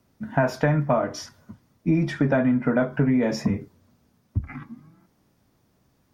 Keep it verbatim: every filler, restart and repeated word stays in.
has ten parts, each with an introductory essay.